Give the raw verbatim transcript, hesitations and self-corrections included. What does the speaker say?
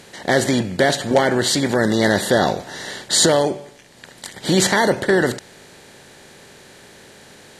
as the best wide receiver in the N F L. So he's had a period of